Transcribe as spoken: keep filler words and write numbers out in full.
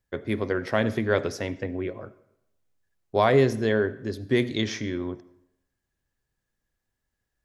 of people that are trying to figure out the same thing we are. Why is there this big issue